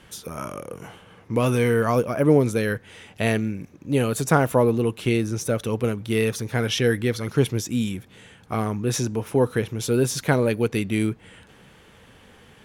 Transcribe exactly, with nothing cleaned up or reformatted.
uh, mother, all, everyone's there. And, you know, it's a time for all the little kids and stuff to open up gifts and kind of share gifts on Christmas Eve. Um, this is before Christmas. So this is kind of like what they do.